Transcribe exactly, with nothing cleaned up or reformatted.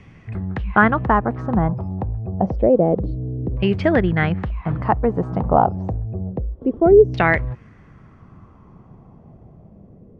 vinyl fabric cement, a straight edge, a utility knife, and cut-resistant gloves. Before you start,